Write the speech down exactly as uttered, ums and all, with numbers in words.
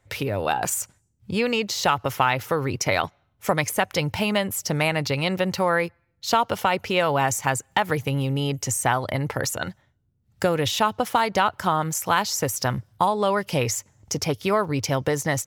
P O S. You need Shopify for retail. From accepting payments to managing inventory, Shopify P O S has everything you need to sell in person. Go to shopify.com slash system, all lowercase, to take your retail business